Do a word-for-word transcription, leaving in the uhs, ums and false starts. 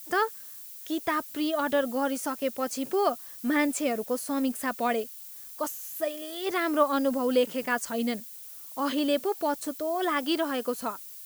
त किताब pre order गरिसकेपछि पो मान्छेहरूको समीक्षा पढेँ। कसैले राम्रो अनुभव लेखेका छैनन्। अहिले पो पछुतो लागिरहेको छ।